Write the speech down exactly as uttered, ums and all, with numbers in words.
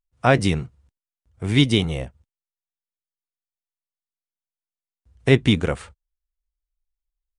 один. Введение. Эпиграф.